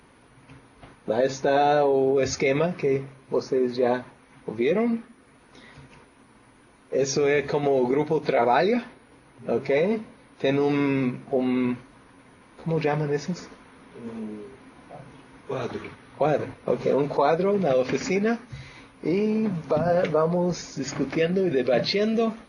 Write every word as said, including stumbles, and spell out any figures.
Lá está o esquema que vocês já ouviram. Isso é como o grupo trabalha, ok? Tem um, um como chamam esses? Um quadro. Quadro, ok. Um quadro na oficina e va vamos discutindo e debatendo